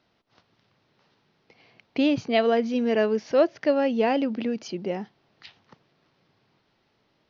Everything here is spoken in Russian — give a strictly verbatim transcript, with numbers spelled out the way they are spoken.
песня владимира высоцкого я люблю тебя